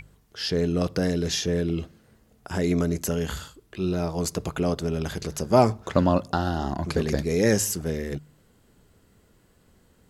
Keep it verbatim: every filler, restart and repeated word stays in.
השאלות האלה של האם אני צריך לארוז את הפקלאות וללכת לצבא. כלומר, אה, אוקיי, ולהתגייס, אוקיי.